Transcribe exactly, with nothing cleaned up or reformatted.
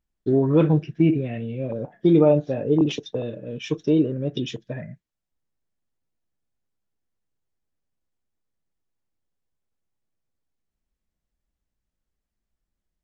وغيرهم كتير يعني. احكي لي بقى انت ايه اللي شفت شفت ايه الانميات اللي شفتها يعني.